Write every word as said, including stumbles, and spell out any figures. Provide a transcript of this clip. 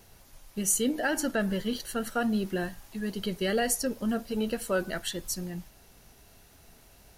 Wir sind also beim Bericht von Frau Niebler über die Gewährleistung unabhängiger Folgenabschätzungen.